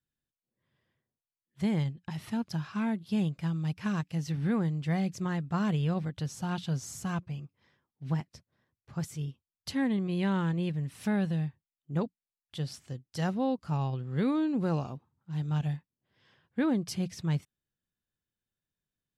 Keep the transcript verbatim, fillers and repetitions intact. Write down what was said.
Then I felt a hard yank on my cock as Ruin drags my body over to Sasha's sopping, wet pussy, turning me on even further. Nope, just the devil called Ruin Willow, I mutter. Ruin takes my